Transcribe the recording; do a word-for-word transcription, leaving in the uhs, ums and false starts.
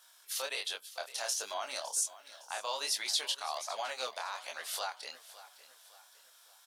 footage of, of testimonials. I have all these research calls. I want to go back and reflect and